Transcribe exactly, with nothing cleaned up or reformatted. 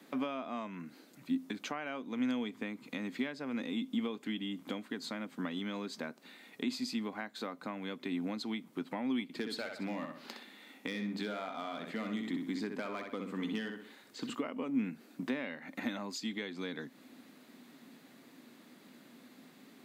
Have a, um, if you try it out, let me know what you think. And if you guys have an Evo three D, don't forget to sign up for my email list at A C C evo hacks dot com. We update you once a week with Bomb of the Week, tips, hacks, and more. And uh, uh, if you're on YouTube, please hit that like button for me here, subscribe button there, and I'll see you guys later.